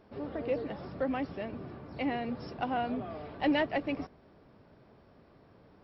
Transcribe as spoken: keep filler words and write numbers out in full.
For forgiveness for my sins, and um, and that I think is